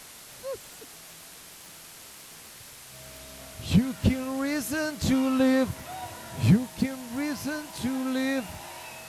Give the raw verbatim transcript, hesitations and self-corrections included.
You can reason to live. You can reason to live.